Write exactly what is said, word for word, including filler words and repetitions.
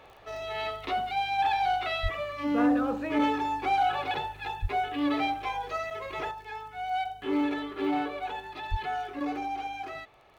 Balancez.